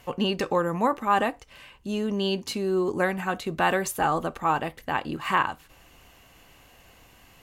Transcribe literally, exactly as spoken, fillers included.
don't need to order more product. You need to learn how to better sell the product that you have.